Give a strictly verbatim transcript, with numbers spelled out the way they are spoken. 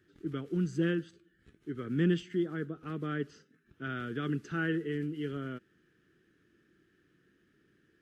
über uns selbst, über Ministry-Arbeit. Äh, wir haben Teil in ihrer